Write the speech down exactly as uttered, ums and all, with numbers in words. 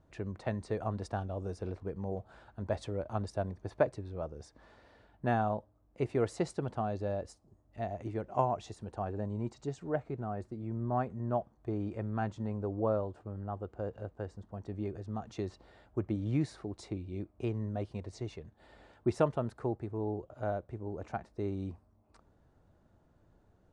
to tend to understand others a little bit more and better at understanding the perspectives of others. Now, if you're a systematizer, uh, if you're an arch systematizer, then you need to just recognise that you might not be imagining the world from another per a person's point of view as much as would be useful to you in making a decision. We sometimes call people, uh, people attract the